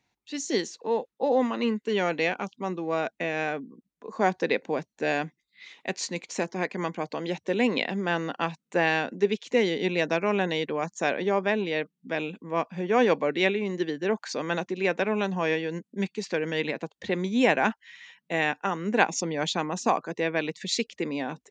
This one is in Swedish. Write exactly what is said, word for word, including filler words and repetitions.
Precis, och och om man inte gör det, att man då, eh, sköter det på ett, eh, ett snyggt sätt. Och här kan man prata om jättelänge, men att, eh, det viktiga i i ledarrollen är ju då att så här, jag väljer väl vad hur jag jobbar och det gäller ju individer också, men att i ledarrollen har jag ju en mycket större möjlighet att premiera, eh, andra som gör samma sak. Att jag är väldigt försiktig med att